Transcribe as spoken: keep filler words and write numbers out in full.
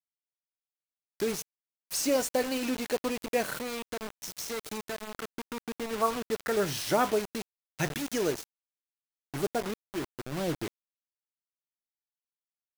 То есть все остальные люди, которые тебя хейтят, всякие там, тебя не волнуют, ты такая жаба, и ты обиделась. И вот так выглядит, понимаете?